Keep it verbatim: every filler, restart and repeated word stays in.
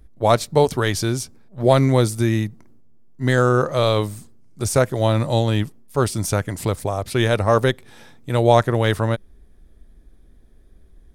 watched both races. One was the mirror of the second one, only first and second flip-flop. So you had Harvick, you know, walking away from it.